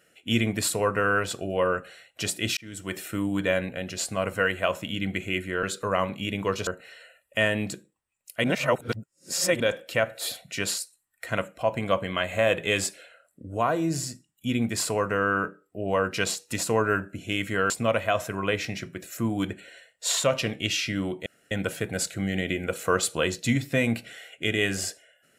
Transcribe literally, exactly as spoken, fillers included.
eating disorders or just issues with food and, and just not a very healthy eating behaviors around eating or just, and I know how the thing that kept just kind of popping up in my head is, why is eating disorder or just disordered behavior, it's not a healthy relationship with food, such an issue in the fitness community in the first place? Do you think it is